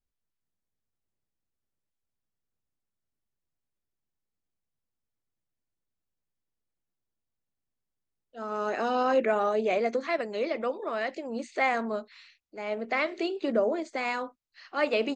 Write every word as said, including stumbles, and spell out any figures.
Trời ơi, rồi vậy là tôi thấy bạn nghĩ là đúng rồi á, chứ nghĩ sao mà làm tám tiếng chưa đủ hay sao? Ơi vậy bây